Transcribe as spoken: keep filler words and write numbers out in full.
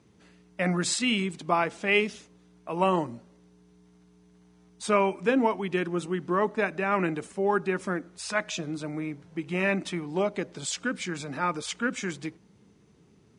and received by faith alone. So then what we did was we broke that down into four different sections, and we began to look at the Scriptures and how the Scriptures de-